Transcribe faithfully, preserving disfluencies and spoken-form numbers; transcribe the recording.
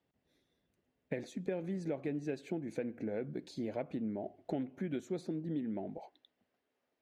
Elle supervise l'organisation du fan club qui, rapidement, compte plus de soixante-dix mille membres.